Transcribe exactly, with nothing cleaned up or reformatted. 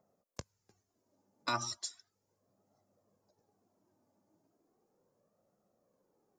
acht